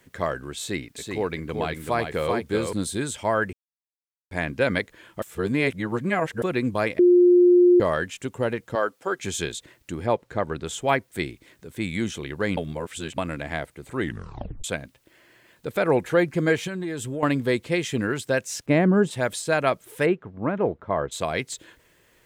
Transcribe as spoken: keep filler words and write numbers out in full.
card receipts. According to Mike FICO, business is hard. Pandemic are for the footing by charge to credit card purchases to help cover the swipe fee. The fee usually ranges one and a half to three percent. The Federal Trade Commission is warning vacationers that scammers have set up fake rental car sites